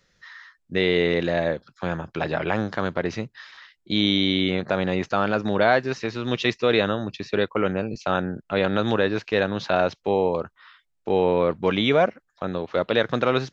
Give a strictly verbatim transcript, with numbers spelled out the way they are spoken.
de la, ¿cómo se llama? Playa Blanca, me parece. Y también ahí estaban las murallas, eso es mucha historia, ¿no? Mucha historia colonial. Estaban, había unas murallas que eran usadas por, por Bolívar cuando fue a pelear contra los